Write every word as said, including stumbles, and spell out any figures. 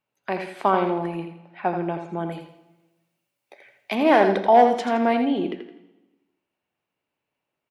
I finally have enough money. And all the time I need.